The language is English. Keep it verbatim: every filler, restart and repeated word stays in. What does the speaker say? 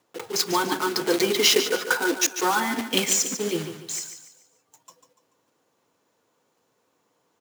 was won under the leadership of coach Brian S. Williams.